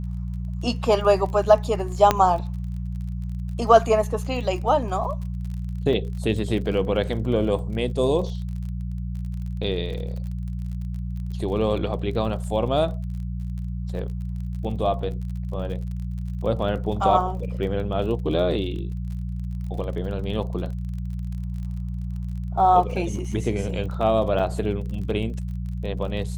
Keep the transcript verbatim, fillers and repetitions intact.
y que luego pues la quieres llamar, igual tienes que escribirla igual, ¿no? Sí, sí, sí, sí, pero por ejemplo los métodos, eh, si vos los, los aplicás de una forma, o sea, punto append, ponele. Puedes poner punto ah. append con la primera en mayúscula y o con la primera en minúscula. Ah, ok, sí, sí. Viste sí, que sí. En Java para hacer un print le pones